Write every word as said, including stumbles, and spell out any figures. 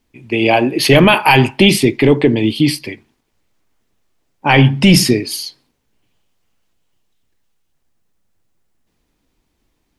de se llama Altice, creo que me dijiste. Aitices.